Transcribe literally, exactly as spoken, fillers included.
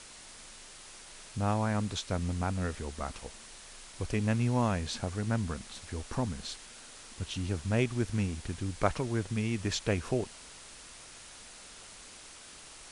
Now I understand the manner of your battle, but in any wise have remembrance of your promise, which ye have made with me to do battle with me this day forth.